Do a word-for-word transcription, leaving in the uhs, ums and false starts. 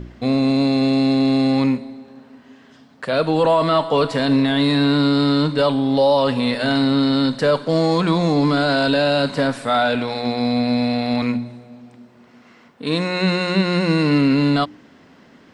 كبر مقتا عند الله أن تقولوا ما لا تفعلون. إن